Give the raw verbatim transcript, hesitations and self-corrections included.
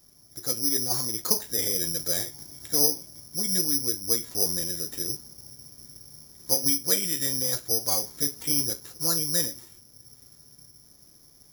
because we didn't know how many cooks they had in the back. So we knew we would wait for a minute or two. But we waited in there for about fifteen to twenty minutes.